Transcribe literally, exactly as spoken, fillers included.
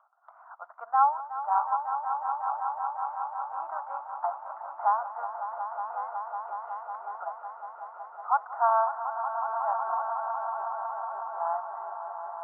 Und genau darum geht es, wie du dich als Expertin gezielt ins Spiel bringst. Podcast, Interviews im medialen Leben.